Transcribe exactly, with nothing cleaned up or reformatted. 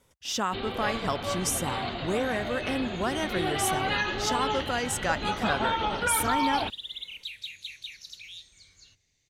Shopify helps you sell wherever and whatever you're selling. Shopify's got you covered. Sign up